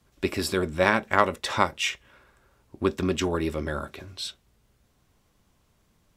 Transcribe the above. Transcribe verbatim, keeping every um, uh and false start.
because they're that out of touch with the majority of Americans.